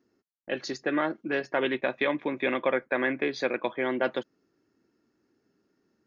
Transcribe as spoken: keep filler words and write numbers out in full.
El sistema de estabilización funcionó correctamente y se recogieron datos.